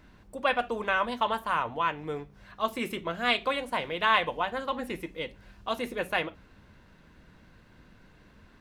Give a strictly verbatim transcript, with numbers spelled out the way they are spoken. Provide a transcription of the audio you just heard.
กูไปประตูน้ำให้เขามาสามวันมึงเอาสี่สิบมาให้ก็ยังใส่ไม่ได้บอกว่าน่าจะต้องเป็นสี่สิบเอ็ดเอาสี่สิบเอ็ดใส่มา